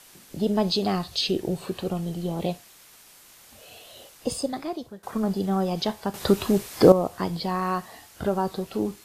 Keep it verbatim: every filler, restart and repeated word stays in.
di immaginarci un futuro migliore. E se magari qualcuno di noi ha già fatto tutto, ha già provato tutto,